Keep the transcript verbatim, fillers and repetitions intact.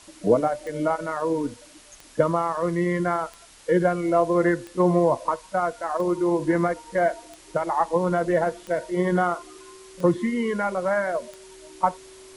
ولكن لا نعود كما عنينا، إذا لضربتم حتى تعودوا بمكة تلعقون بها السفينة. حسين الغيظ